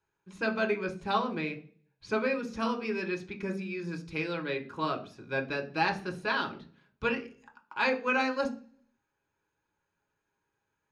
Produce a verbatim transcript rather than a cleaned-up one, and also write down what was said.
Somebody was telling me somebody was telling me that it's because he uses TaylorMade clubs that, that that's the sound. But it, I when I listen